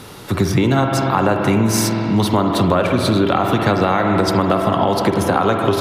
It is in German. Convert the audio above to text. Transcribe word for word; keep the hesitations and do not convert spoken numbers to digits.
gesehen hat. Allerdings muss man zum Beispiel zu Südafrika sagen, dass man davon ausgeht, dass der allergrößte